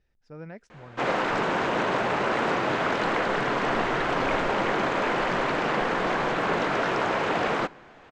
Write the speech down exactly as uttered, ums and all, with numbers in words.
So the next morning...